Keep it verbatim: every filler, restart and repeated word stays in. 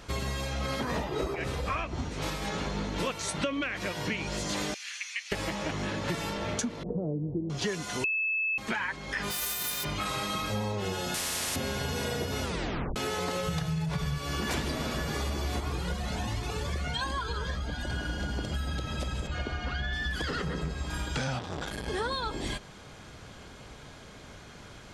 Up! What's the matter, beast? Too kind and gentle. Back! Belle. No!